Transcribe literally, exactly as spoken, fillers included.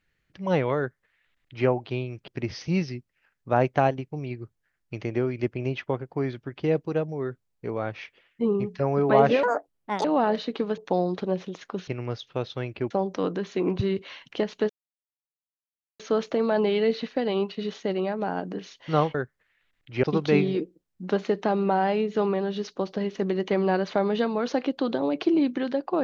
maior de alguém que precise vai estar ali comigo, entendeu? Independente de qualquer coisa, porque é por amor, eu acho. Sim, Então eu mas eu, acho eu acho que você ponto nessa discussão que numa situação em que eu toda, assim, de que as pessoas têm maneiras diferentes de serem amadas. não, de- tudo E bem, que você tá mais ou menos disposto a receber determinadas formas de amor, só que tudo é um equilíbrio da coisa.